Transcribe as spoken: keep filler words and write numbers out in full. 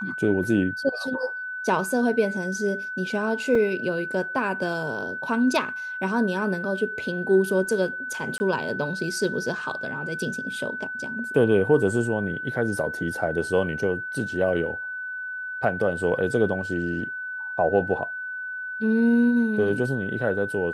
就是我自己。就是角色会变成是你需要去有一个大的框架，然后你要能够去评估说这个产出来的东西是不是好的，然后再进行修改这样子。对对，或者是说你一开始找题材的时候，你就自己要有判断说，哎，这个东西好或不好。嗯，对，就是你一开始在做